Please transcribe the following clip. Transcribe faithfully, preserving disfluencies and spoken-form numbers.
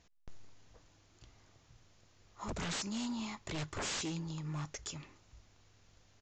Упражнения при опущении матки.